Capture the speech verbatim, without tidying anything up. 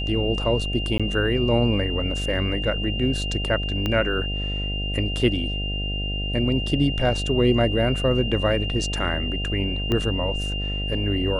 The old house became very lonely when the family got reduced to Captain Nutter and Kitty. And when Kitty passed away, my grandfather divided his time between Rivermouth and New York.